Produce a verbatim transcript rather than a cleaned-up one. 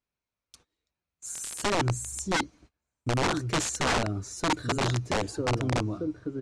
Celle-ci, Marcassar, seule très agitée, elle se retourne de moi.